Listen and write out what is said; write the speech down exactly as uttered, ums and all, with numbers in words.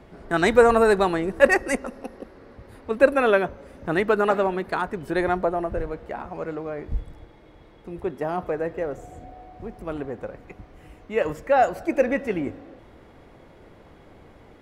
यहाँ नहीं पैदा होना था देख माई, अरे नहीं बोलते रहते ना लगा यहाँ नहीं पैदा होना था माई, कहाँ थी दूसरे ग्राम पैदा होना था, अरे क्या हमारे लोग आए, तुमको जहाँ पैदा किया बस वही तुम्हारे लिए बेहतर है। ये उसका उसकी तरबियत चली है।